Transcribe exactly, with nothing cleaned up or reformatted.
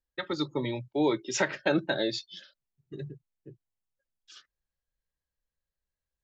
Depois eu comi um pô, que sacanagem.